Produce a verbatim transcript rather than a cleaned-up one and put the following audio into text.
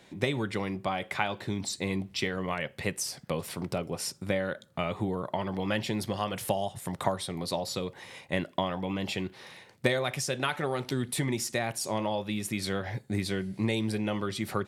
They were joined by Kyle Kuntz and Jeremiah Pitts, both from Douglas there, uh, who were honorable mentions. Muhammad Fall from Carson was also an honorable mention. There, like I said, not going to run through too many stats on all these. These are these are names and numbers you've heard